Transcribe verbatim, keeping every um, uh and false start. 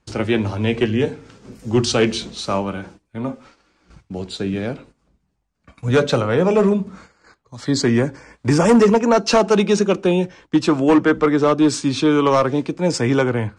इस तरफ ये नहाने के लिए गुड साइड शावर है है ना, बहुत सही है यार, मुझे अच्छा लगा ये वाला रूम, काफी सही है। डिजाइन देखना कितना अच्छा तरीके से करते हैं ये, पीछे वॉलपेपर के साथ ये शीशे जो लगा रखे हैं कितने सही लग रहे हैं।